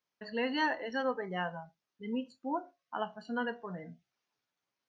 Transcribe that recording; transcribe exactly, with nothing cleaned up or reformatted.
L'església és adovellada, de mig punt a la façana de ponent.